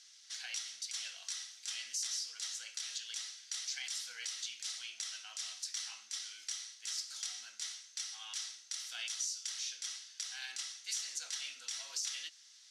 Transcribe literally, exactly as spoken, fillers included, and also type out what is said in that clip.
came in together. Okay, and this is sort of as they gradually transfer energy between one another to come to this common um, phase solution. And this ends up being the lowest energy.